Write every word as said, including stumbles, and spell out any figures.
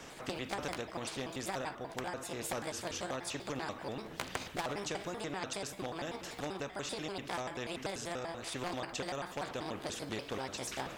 Activitatea de conștientizare a populației s-a desfășurat și până acum, dar începând din acest moment vom depăși limita de viteză și vom accelera foarte mult pe subiectul acesta.